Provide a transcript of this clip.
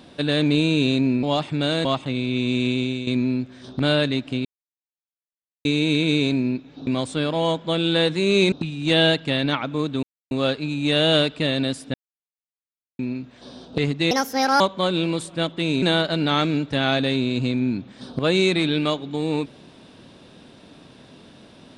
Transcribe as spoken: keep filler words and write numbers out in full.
العالمين الرحمن الرحيم مالك صراط الذين إياك نعبد وإياك نستعين اهدنا الصراط المستقيم أنعمت عليهم غير المغضوب